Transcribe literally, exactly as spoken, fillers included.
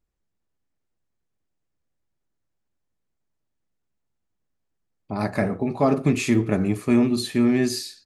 Ah, cara, eu concordo contigo. Pra mim foi um dos filmes.